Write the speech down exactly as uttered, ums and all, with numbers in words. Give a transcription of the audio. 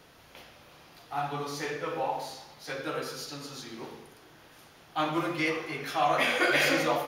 I'm going to set the box, set the resistance to zero. I'm going to get a current. This is of